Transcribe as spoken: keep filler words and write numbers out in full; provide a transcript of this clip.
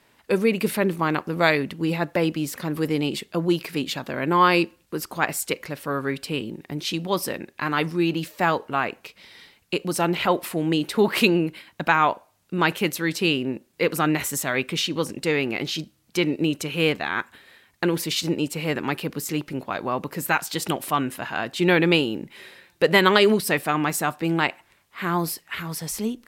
a really good friend of mine up the road, we had babies kind of within each a week of each other, and I was quite a stickler for a routine, and she wasn't. And I really felt like it was unhelpful me talking about my kid's routine. It was unnecessary because she wasn't doing it, and she didn't need to hear that. And also she didn't need to hear that my kid was sleeping quite well, because that's just not fun for her. Do you know what I mean? But then I also found myself being like, how's how's her sleep